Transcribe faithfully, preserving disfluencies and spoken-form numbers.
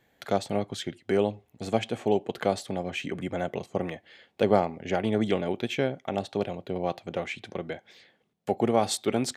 Podcast daleko si líbil, zvažte follow podcastu na vaší oblíbené platformě, tak vám žádný nový díl neuteče a nás to bude motivovat v další tvorbě. Pokud vás studentské